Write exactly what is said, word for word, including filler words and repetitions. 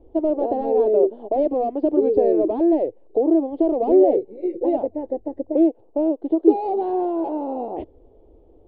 Se me matará el gato. Oye, pues vamos a aprovechar de robarle. Corre, vamos a robarle. Oye, que está, que está, que está. Eh, ah, que está aquí. ¡Toma!